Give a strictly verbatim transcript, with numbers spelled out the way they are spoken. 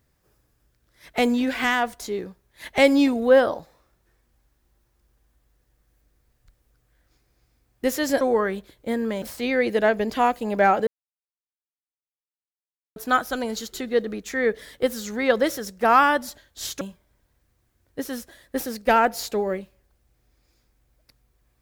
And you have to, and you will. This isn't a story in me, a theory that I've been talking about. It's not something that's just too good to be true. It's real. This is God's story. This is, this is God's story.